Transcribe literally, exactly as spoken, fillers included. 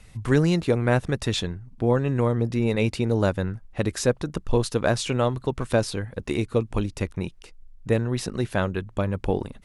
brilliant young mathematician, born in Normandy in eighteen eleven, had accepted the post of astronomical professor at the École Polytechnique, then recently founded by Napoleon.